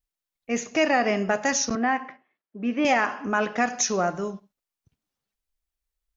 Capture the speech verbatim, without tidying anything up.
Ezkerraren batasunak bidea malkartsua du.